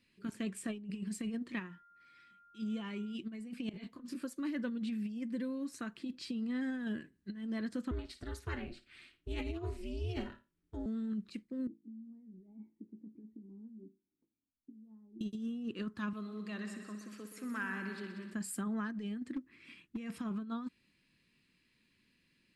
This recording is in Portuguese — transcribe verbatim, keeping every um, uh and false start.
consegue sair, ninguém consegue entrar. E aí, mas enfim, era como se fosse uma redoma de vidro, só que tinha, né, não era totalmente transparente. E aí eu via um, tipo, um, um exército se aproximando. E eu tava num lugar assim, como se fosse uma área de alimentação lá dentro. E aí eu falava, nossa,